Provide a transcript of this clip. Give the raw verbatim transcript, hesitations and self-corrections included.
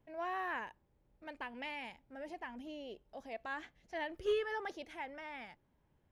เป็นว่ามันตังค์แม่มันไม่ใช่ตังค์พี่โอเคปะฉะนั้นพี่ไม่ต้องมาคิดแทนแม่